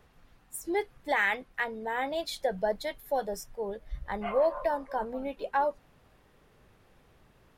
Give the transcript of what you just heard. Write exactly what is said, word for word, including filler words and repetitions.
Smith planned and managed the budget for the school and worked on community outreach.